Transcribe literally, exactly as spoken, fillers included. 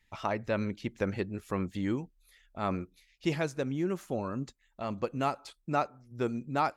hide them, keep them hidden from view. Um, he has them uniformed, um, but not not the not